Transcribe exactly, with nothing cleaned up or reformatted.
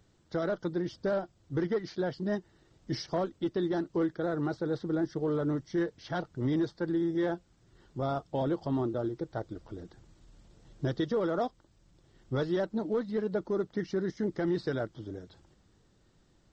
chora qidirishda birga ishlashni ishg'ol etilgan o'lkalar masalasi bilan shug'ullanuvchi Sharq ministrligiga va oliy qo'mondonlikka taklif qiladi. Natija o'laroq vaziyatni o'z yerida ko'rib tekshirish uchun komissiyalar tuziladi.